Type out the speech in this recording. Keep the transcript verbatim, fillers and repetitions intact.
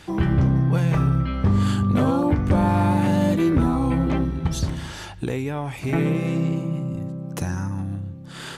Well, nobody knows. Lay your head down.